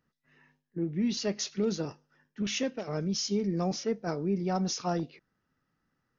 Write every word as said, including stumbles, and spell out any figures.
Le bus explosa, touché par un missile lancé par William Stryker.